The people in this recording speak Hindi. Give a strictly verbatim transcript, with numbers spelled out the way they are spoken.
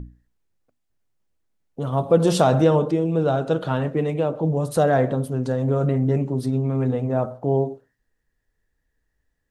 यहाँ पर जो शादियाँ होती हैं उनमें ज़्यादातर खाने पीने के आपको बहुत सारे आइटम्स मिल जाएंगे, और इंडियन कुजीन में मिलेंगे आपको।